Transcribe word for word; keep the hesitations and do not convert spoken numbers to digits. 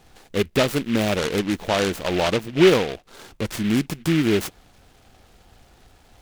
It doesn't matter. It requires a lot of will, but you need to do this